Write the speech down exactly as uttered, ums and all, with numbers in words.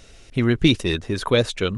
He repeated his question.